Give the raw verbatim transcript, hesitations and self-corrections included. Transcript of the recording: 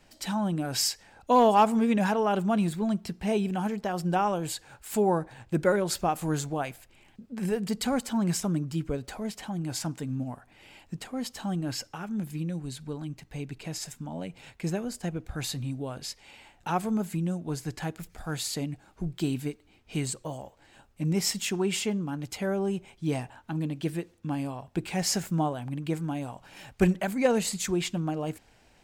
telling us, oh, Avram Avinu had a lot of money. He was willing to pay even one hundred thousand dollars for the burial spot for his wife. The, the Torah is telling us something deeper. The Torah is telling us something more. The Torah is telling us Avram Avinu was willing to pay Bekesef Maleh because that was the type of person he was. Avram Avinu was the type of person who gave it his all. In this situation, monetarily, yeah, I'm going to give it my all. Bekesef Maleh, I'm going to give it my all. But in every other situation of my life,